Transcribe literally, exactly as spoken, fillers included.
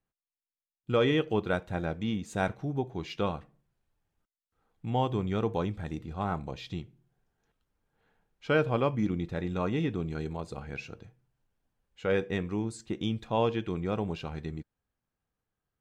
لایه قدرت طلبی، سرکوب و کشتار. ما دنیا رو با این پلیدی ها انباشتیم. شاید حالا بیرونی ترین لایه دنیای ما ظاهر شده. شاید امروز که این تاج دنیا رو مشاهده می